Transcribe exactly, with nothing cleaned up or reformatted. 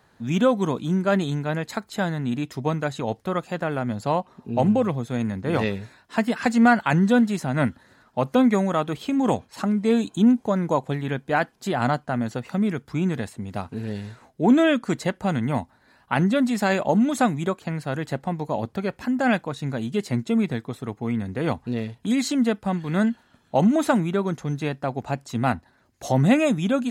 위력으로 인간이 인간을 착취하는 일이 두 번 다시 없도록 해달라면서 음. 엄벌을 호소했는데요. 네. 하지, 하지만 안전지사는 어떤 경우라도 힘으로 상대의 인권과 권리를 빼앗지 않았다면서 혐의를 부인을 했습니다. 네. 오늘 그 재판은요. 안전지사의 업무상 위력 행사를 재판부가 어떻게 판단할 것인가 이게 쟁점이 될 것으로 보이는데요. 네. 일 심 재판부는 업무상 위력은 존재했다고 봤지만 범행의 위력이